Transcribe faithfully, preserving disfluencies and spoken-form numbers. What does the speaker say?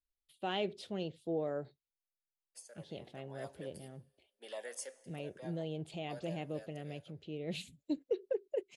five twenty-four. I can't find where I put it now. My million tabs I have open on my computer.